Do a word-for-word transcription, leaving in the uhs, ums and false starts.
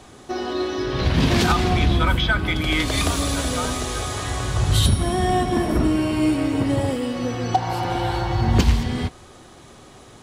अपनी सुरक्षा के लिए